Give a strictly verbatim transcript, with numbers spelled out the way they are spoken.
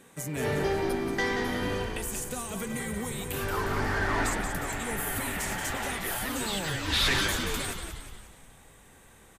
Isn't it? It's the start of a new week. So put your feet to that floor.